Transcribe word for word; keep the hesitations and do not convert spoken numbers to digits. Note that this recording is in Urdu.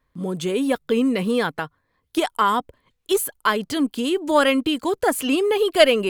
مجھے یقین نہیں آتا کہ آپ اس آئٹم کی وارنٹی کو تسلیم نہیں کریں گے۔